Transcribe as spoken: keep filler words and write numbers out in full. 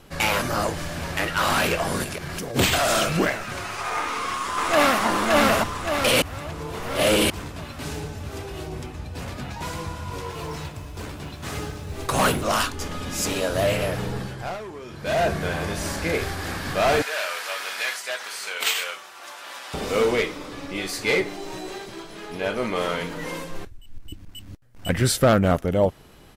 ammo, and I only get... Don't uh, swear! Coin blocked. See you later. How will Batman escape? Find out on the next episode of... Oh wait, he escaped? Never mind. I just found out that Elf